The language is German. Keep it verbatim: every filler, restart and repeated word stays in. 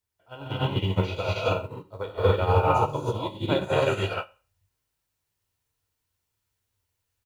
Anliegen verstanden, aber Ihre Daten sind auf jeden Fall sicher.